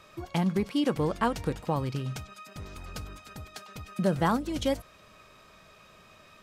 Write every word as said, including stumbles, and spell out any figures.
and repeatable output quality. The ValueJet